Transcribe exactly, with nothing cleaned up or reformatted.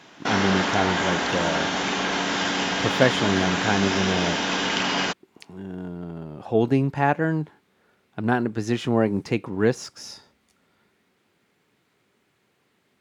I mean, it kind of like uh, professionally, I'm kind of in a uh, holding pattern. I'm not in a position where I can take risks.